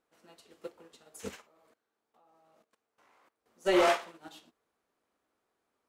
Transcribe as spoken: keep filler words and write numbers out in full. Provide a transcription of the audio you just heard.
начали подключаться к заявкам нашим.